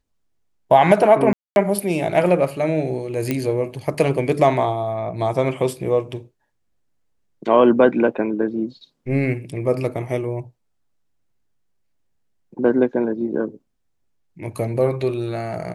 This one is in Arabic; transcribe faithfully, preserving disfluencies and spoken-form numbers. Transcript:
وعامة أكرم حسني يعني أغلب أفلامه لذيذة برضه، حتى لما كان بيطلع مع مع تامر حسني برضه. اه البدلة كان لذيذ. امم البدلة كان حلو. البدلة كان لذيذ أوي. وكان برضه